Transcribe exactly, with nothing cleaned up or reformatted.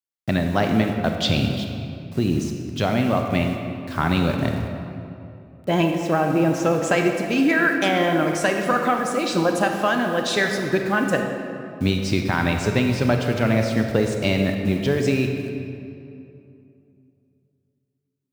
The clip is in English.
an enlightenment of change. Please join me in welcoming Connie Whitman. Thanks, Rodney. I'm so excited to be here, and I'm excited for our conversation. Let's have fun and let's share some good content. Me too, Connie. So thank you so much for joining us from your place in New Jersey.